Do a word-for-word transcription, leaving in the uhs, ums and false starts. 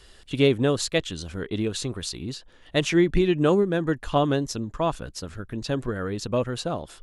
She gave no sketches of her idiosyncrasies, and she repeated no remembered comments and profits of her contemporaries about herself.